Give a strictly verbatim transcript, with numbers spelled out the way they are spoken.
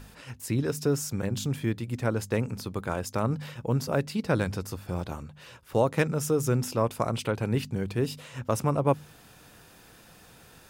Ziel ist es, Menschen für digitales Denken zu begeistern und I T-Talente zu fördern. Vorkenntnisse sind laut Veranstalter nicht nötig, was man aber